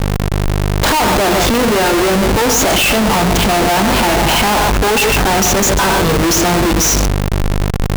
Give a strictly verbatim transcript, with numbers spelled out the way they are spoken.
Top-tier rainbow sessions on Terra have helped push prices up in recent weeks.